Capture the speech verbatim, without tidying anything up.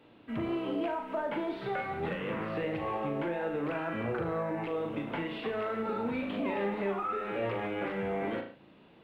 Be your position. Dancing, you rather I become a beautician, but we can't help it.